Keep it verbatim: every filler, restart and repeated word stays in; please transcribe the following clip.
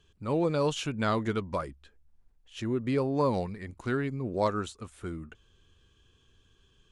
No one else should now get a bite. She would be alone in clearing the waters of food.